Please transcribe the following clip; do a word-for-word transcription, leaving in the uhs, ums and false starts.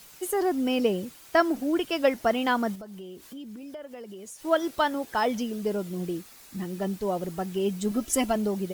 ಪರಿಸರದ ಮೇಲೆ ತಮ್ಮ ಹೂಡಿಕೆಗಳ ಪರಿಣಾಮದ ಬಗ್ಗೆ ಈ ಬಿಲ್ಡರ್‌ಗಳ್ಗೆ ಸ್ವಲ್ಪನೂ ಕಾಳ್ಜಿ ಇಲ್ದಿರೋದ್ ನೋಡಿ ನಂಗಂತೂ ಅವ್ರ ಬಗ್ಗೆ ಜುಗುಪ್ಸೆ ಬಂದೋಗಿದೆ.